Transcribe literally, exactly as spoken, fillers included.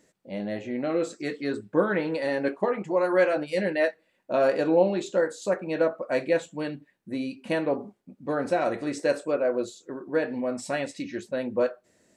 And as you notice, it is burning, and according to what I read on the internet, uh, it'll only start sucking it up, I guess, when the candle burns out. At least that's what I was read in one science teacher's thing, but